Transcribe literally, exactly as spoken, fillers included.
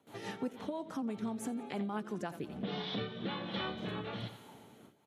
with Paul Conroy Thompson and Michael Duffy.